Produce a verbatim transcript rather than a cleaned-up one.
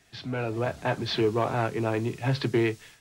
Just mellow the atmosphere right out, you know, and it has to be